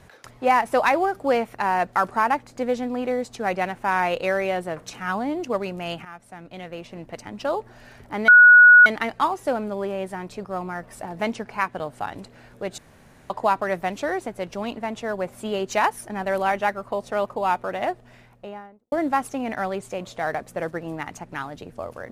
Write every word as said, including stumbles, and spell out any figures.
Yeah, so I work with uh, our product division leaders to identify areas of challenge where we may have some innovation potential. And then and I also am the liaison to Growmark's uh, Venture Capital Fund, which is Cooperative Ventures. It's a joint venture with C H S, another large agricultural cooperative. And we're investing in early stage startups that are bringing that technology forward.